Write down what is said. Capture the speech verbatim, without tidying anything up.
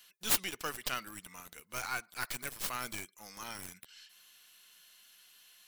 this would be the perfect time to read the manga, but I, I could never find it online.